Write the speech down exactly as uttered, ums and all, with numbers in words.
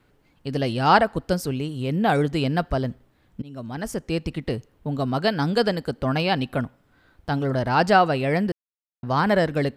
இதில் யாரை குத்தம் சொல்லி என்ன அழுது என்ன பலன்? நீங்கள் மனசை தேத்திக்கிட்டு உங்கள் மகன் அங்கதனுக்கு துணையாக நிற்கணும். தங்களோட ராஜாவை இழந்து வானரர்களுக்கு